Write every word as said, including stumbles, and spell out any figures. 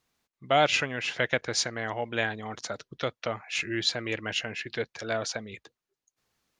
Bársonyos, fekete szeme a hableány arcát kutatta, s ő szemérmesen sütötte le a szemét.